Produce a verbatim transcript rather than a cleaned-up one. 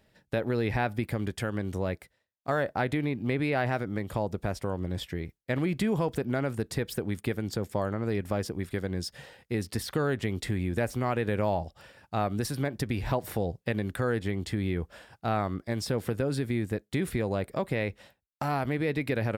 that really have become determined, like, all right, I do need, maybe I haven't been called to pastoral ministry. And we do hope that none of the tips that we've given so far, none of the advice that we've given is is discouraging to you. That's not it at all. Um, this is meant to be helpful and encouraging to you. Um, and so for those of you that do feel like, okay, uh, maybe I did get ahead